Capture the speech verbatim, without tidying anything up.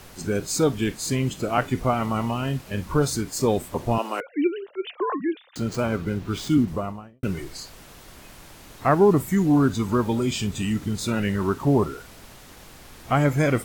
That subject seems to occupy my mind and press itself upon my feelings the strongest since I have been pursued by my enemies. I wrote a few words of revelation to you concerning a recorder. I have had a